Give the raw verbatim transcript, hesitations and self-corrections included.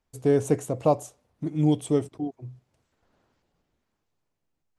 ist der sechster Platz mit nur zwölf Toren.